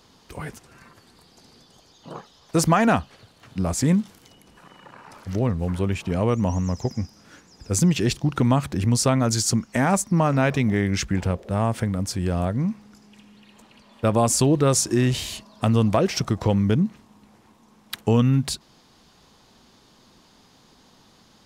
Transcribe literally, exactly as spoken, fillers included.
Oh, jetzt. Das ist meiner. Lass ihn. Obwohl, warum soll ich die Arbeit machen? Mal gucken. Das ist nämlich echt gut gemacht. Ich muss sagen, als ich zum ersten Mal Nightingale gespielt habe, da fängt an zu jagen. Da war es so, dass ich an so ein Waldstück gekommen bin und